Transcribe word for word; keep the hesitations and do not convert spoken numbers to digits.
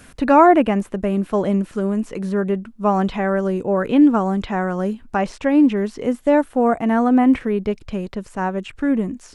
To guard against the baneful influence exerted voluntarily or involuntarily by strangers is therefore an elementary dictate of savage prudence.